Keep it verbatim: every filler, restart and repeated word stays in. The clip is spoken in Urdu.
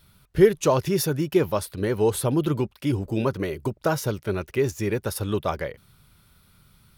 پھر چوتھی صدی کے وسط میں وہ سمندر گپت کی حکومت میں گپتا سلطنت کے زیر تسلط آ گئے۔